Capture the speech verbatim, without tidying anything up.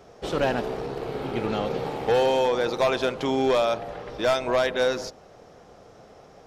Suryanak Gilunawat. Oh, there's a collision. Two uh, young riders.